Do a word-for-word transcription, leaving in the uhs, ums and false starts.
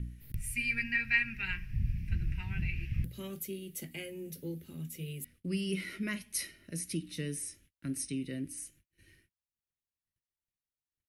See you in November for the party. Party to end all parties. We met as teachers and students